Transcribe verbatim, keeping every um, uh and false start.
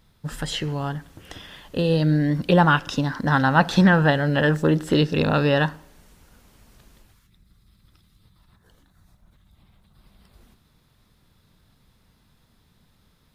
Uffa, ci vuole. E, e la macchina? No, la macchina, vabbè, non è le pulizie di primavera.